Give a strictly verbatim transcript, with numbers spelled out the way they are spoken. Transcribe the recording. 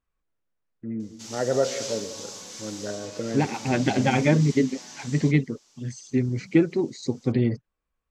إمم، ما عجبكش خالص والّا تمام؟ لأ ده ده عجبني جدًا، حبيته جدًا، بس مشكلته السُكّريات.